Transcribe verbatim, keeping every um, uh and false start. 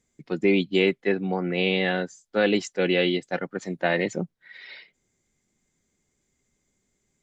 tipos de billetes, monedas, toda la historia ahí está representada en eso.